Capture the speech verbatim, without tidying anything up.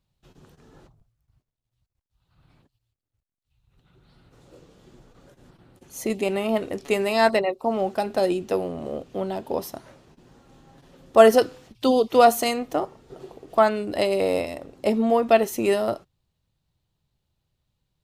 Sí, tienen, tienden a tener como un cantadito, como una cosa. Por eso tu, tu acento cuando, es muy parecido.